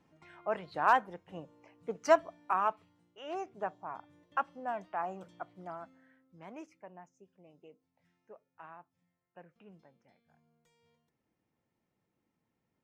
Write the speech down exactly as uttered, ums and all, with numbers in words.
और याद रखें कि जब आप एक दफ़ा अपना टाइम अपना मैनेज करना सीख लेंगे तो आपका रूटीन बन जाएगा।